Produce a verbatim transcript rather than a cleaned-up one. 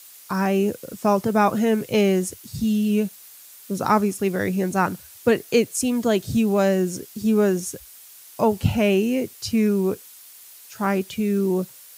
I felt about him is he was obviously very hands-on, but it seemed like he was he was okay to try to